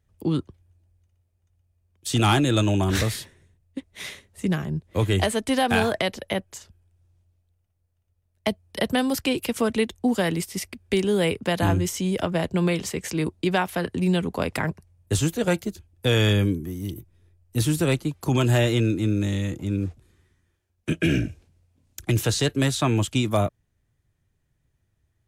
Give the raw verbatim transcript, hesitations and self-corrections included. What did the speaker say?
ud? Sin egen eller nogen andres? Sin egen. Okay. Altså det der med, ja. at, at, at, at man måske kan få et lidt urealistisk billede af, hvad der mm. vil sige at være et normalt sexliv. I hvert fald lige når du går i gang. Jeg synes, det er rigtigt. Øh, jeg synes, det er rigtigt. Kunne man have en, en, en, en facet med, som måske var